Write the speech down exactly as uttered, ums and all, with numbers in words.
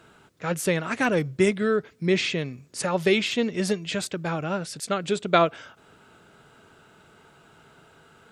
God's saying, I got a bigger mission. Salvation isn't just about us. It's not just about